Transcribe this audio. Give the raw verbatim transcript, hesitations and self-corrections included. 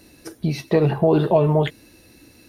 He still holds almost